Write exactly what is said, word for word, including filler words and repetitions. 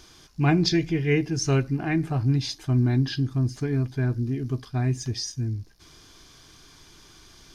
Manche Geräte sollten einfach nicht von Menschen konstruiert werden, die über dreißig sind.